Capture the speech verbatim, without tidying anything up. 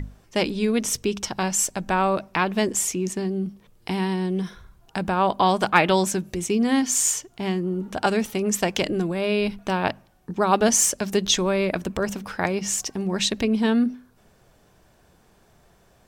that you would speak to us about Advent season and about all the idols of busyness and the other things that get in the way that rob us of the joy of the birth of Christ and worshiping him.